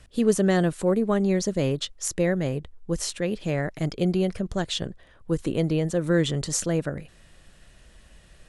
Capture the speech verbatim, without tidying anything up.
He was a man of forty-one years of age, spare-made, with straight hair and Indian complexion, with the Indians' aversion to slavery.